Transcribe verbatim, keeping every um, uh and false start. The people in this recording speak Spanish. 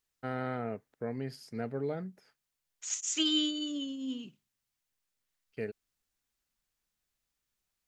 Ah, Promise Neverland. Sí. Que